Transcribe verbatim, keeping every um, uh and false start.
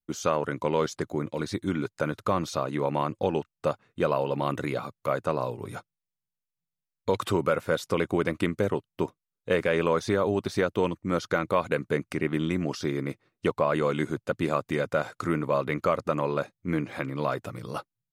Aurinko loisti kuin olisi yllyttänyt kansaa juomaan olutta ja laulamaan riehakkaita lauluja. Oktoberfest oli kuitenkin peruttu, eikä iloisia uutisia tuonut myöskään kahden penkkirivin limusiini, joka ajoi lyhyttä pihatietä Grünwaldin kartanolle Münchenin laitamilla.